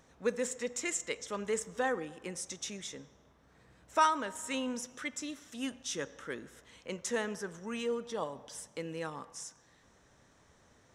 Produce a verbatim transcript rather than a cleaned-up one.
with the statistics from this very institution. Falmouth seems pretty future-proof in terms of real jobs in the arts.